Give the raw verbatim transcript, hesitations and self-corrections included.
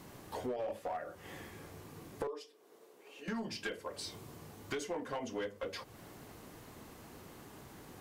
qualifier. First, huge difference. This one comes with a